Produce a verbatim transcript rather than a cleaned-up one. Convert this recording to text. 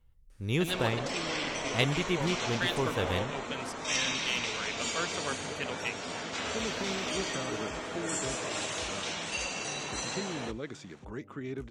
News Time, N D T V twenty-four seven. Opens in January, but first a word from Kendall King. Kendall King is founder of Four Continuing the legacy of great creative